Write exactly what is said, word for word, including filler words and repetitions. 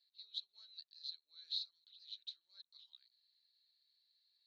He was a one, as it were, some pleasure to ride behind.